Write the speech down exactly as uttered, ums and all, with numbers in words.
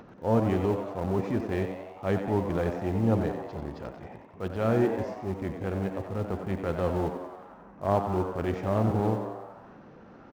और ये लोग खामोशी से हाइपोग्लाइसेमिया में चले जाते हैं। बजाय इसके कि घर में अफरा तफरी पैदा हो, आप लोग परेशान हो